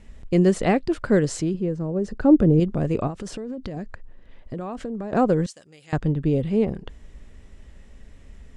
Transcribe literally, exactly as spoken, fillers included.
In this act of courtesy, he is always accompanied by the officer of the deck, and often by others that may happen to be at hand.